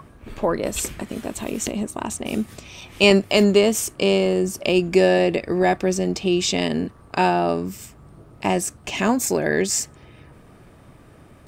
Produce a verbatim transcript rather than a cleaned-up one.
Porges, I think that's how you say his last name. And and this is a good representation of, as counselors,